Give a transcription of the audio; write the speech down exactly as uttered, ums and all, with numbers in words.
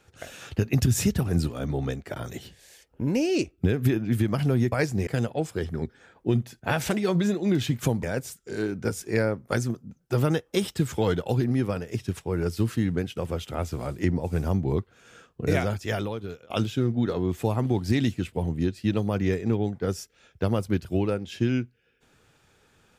Das interessiert doch in so einem Moment gar nicht. Nee. Ne, wir, wir machen doch hier Weisen, nee, keine Aufrechnung. Und ah, fand ich auch ein bisschen ungeschickt vom Gerz, äh, dass er, also da war eine echte Freude, auch in mir war eine echte Freude, dass so viele Menschen auf der Straße waren, eben auch in Hamburg. Und er ja. sagt, ja Leute, alles schön und gut, aber bevor Hamburg selig gesprochen wird, hier nochmal die Erinnerung, dass damals mit Roland Schill